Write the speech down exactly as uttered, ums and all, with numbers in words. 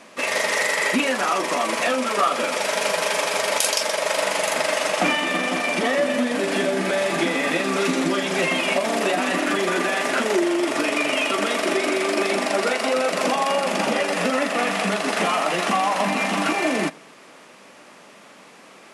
Here now from El Dorado. Get with the jug man, get in the swing. All the ice cream and that cool thing. So make the evening a regular ball. Get the refreshment, start it all.